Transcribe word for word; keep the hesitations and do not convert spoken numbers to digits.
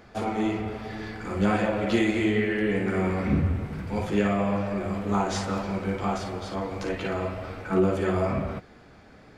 I mean, um, y'all helped me get here, and um, one for y'all, you know, a lot of stuff would have been possible, so I want to thank y'all. I love y'all.